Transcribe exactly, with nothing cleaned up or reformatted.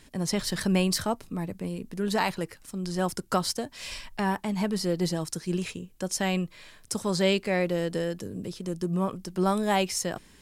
En dan zeggen ze gemeenschap, maar daarbij bedoelen ze eigenlijk van dezelfde kasten. Uh, en hebben ze dezelfde religie. Dat zijn toch wel zeker de, de, de, een beetje de, de, de belangrijkste